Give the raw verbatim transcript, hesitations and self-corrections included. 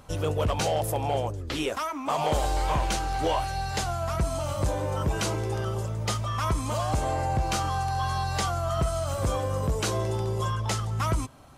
Even when I'm off, I'm on. Yeah, I'm on. Uh, what?